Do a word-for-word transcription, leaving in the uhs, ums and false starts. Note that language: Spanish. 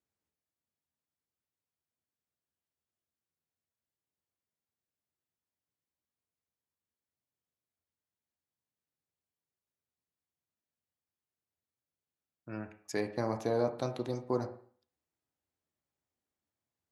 Mm, sí, es que además tiene ta- tanto tiempo ahora.